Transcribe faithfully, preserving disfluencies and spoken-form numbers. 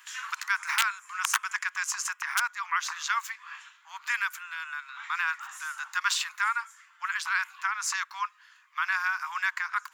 بطبيعة الحال بمناسبة تأسيس الاتحاد يوم عشرين جانفي، وبدينا في معناها التمشي نتاعنا، والاجراءات نتاعنا سيكون معناها هناك اكبر